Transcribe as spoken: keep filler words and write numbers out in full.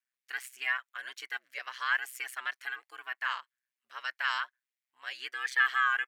पुत्रस्य अनुचितव्यवहारस्य समर्थनं कुर्वता भवता मयि दोषाः आरोपिताः।